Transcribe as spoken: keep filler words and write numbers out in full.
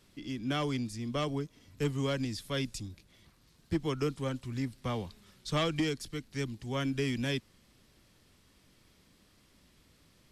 now in Zimbabwe, everyone is fighting. People don't want to leave power. So how do you expect them to one day unite?